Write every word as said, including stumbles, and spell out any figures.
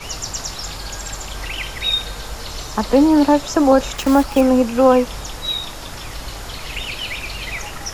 А ты мне нравишься больше, чем Афина и Джой.